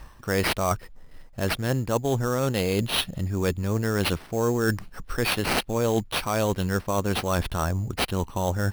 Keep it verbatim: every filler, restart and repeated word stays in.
Greystock, as men double her own age, and who had known her as a forward, capricious, spoiled child in her father's lifetime, would still call her.